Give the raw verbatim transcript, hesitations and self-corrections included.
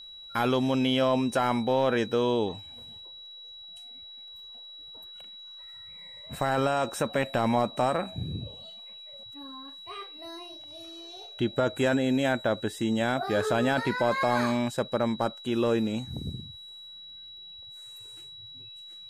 aluminium campur itu. Velg sepeda motor. Di bagian ini ada besinya, biasanya dipotong seperempat kilo ini.